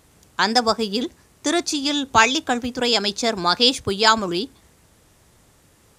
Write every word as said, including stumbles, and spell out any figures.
அந்த வகையில் திருச்சியில் பள்ளிக் கல்வித்துறை அமைச்சர் மகேஷ் பொய்யாமொழி